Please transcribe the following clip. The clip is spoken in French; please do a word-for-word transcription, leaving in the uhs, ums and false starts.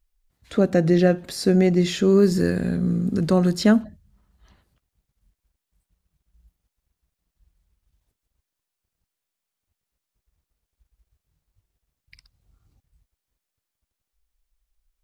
Toi, tu as déjà semé des choses euh, dans le tien?